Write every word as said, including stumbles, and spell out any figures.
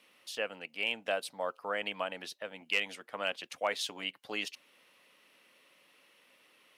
seven The Game. That's Mark Randy. My name is Evan Giddings. We're coming at you twice a week. Please